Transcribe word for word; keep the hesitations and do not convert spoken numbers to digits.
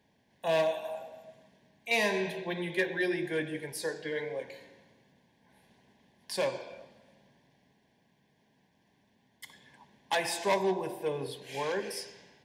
Uh, and when you get really good, you can start doing like, so I struggle with those words.